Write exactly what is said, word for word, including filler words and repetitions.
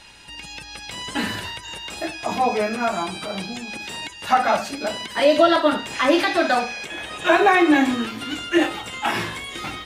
हो गया ना, आराम करूँ, थका सी लग। ये गोला कौन? आई का तो दो। नहीं नहीं